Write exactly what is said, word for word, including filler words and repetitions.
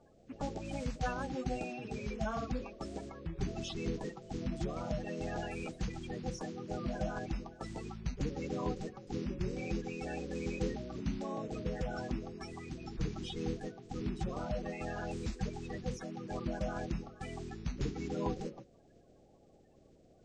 ജ്വാലയായി